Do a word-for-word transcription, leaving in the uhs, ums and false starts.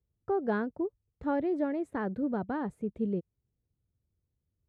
ଗାଁକୁ ଥରେ ଜଣେ ସାଧୁ ବାବା ଆସିଥିଲେ।